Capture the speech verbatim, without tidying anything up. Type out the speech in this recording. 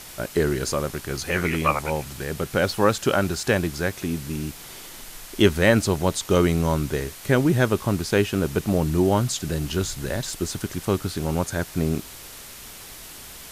uh, area. South Africa is heavily involved there. But perhaps for us to understand exactly the events of what's going on there, can we have a conversation a bit more nuanced than just that, specifically focusing on what's happening